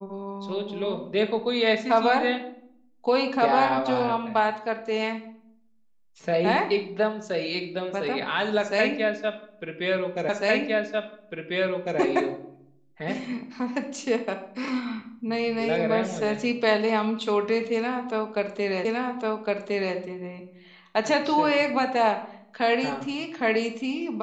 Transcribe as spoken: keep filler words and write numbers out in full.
सोच लो, देखो कोई ऐसी चीज खबर। है। कोई क्या खबर जो बात हम है। बात करते हैं। सही, है। एकदम सही, एकदम सही। बताओ। आज लगता है सही। कि आज सब प्रिपेयर होकर लगता है सही। कि आज सब प्रिपेयर होकर आई हो। हैं। अच्छा। नहीं लग नहीं, रहा है बस मुझे। ऐसे ही पहले हम छोटे थे ना तो करते रहते ना तो करते रहते थे। अच्छा तू अच्छा। एक बता। खड़ी हाँ। थी खड़ी थी